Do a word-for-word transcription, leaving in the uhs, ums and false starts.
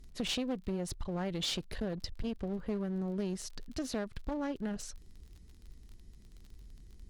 so she would be as polite as she could to people who in the least deserved politeness.